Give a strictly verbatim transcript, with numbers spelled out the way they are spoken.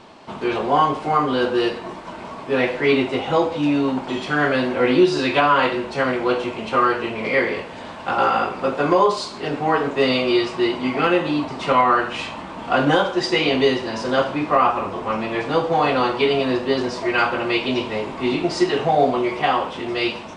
there's a long formula that that I created to help you determine, or to use as a guide to determine what you can charge in your area. Uh, but the most important thing is that you're going to need to charge enough to stay in business, enough to be profitable. I mean, there's no point on getting in this business if you're not going to make anything, because you can sit at home on your couch and make